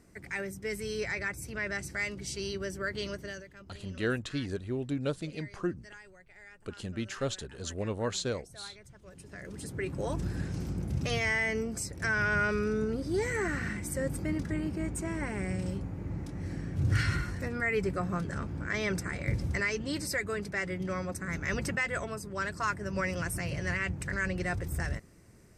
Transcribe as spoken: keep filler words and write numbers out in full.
I was busy. I got to see my best friend because she was working with another company. I can guarantee that he will do nothing imprudent, but can be trusted as one of ourselves. So I got to have lunch with her, which is pretty cool. And um, yeah, so it's been a pretty good day. I'm ready to go home though. I am tired, and I need to start going to bed at a normal time. I went to bed at almost one o'clock in the morning last night, and then I had to turn around and get up at seven.